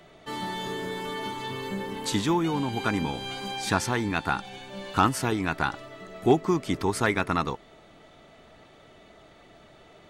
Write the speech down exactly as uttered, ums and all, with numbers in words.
地上用の他にも車載型、艦載型、航空機搭載型など